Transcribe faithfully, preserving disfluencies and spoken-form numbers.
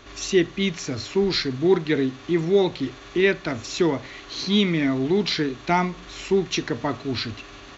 Все пицца, суши, бургеры и волки – это все химия, лучше там супчика покушать.